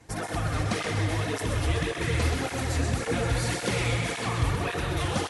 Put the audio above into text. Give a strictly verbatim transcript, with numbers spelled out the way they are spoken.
Everyone is looking at me. Just another game. When alone.